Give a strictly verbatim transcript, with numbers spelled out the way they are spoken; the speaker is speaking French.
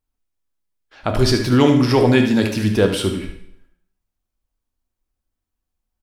Après cette longue journée d'inactivité absolue.